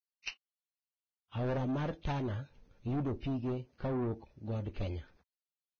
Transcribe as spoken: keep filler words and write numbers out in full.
Aora mar Tana yudo pige kawuok God Kenya.